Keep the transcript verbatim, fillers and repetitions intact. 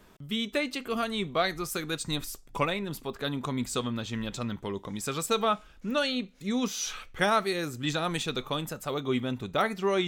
Witajcie kochani bardzo serdecznie w kolejnym spotkaniu komiksowym na ziemniaczanym polu Komisarza Seva. No i już prawie zbliżamy się do końca całego eventu Dark Droid.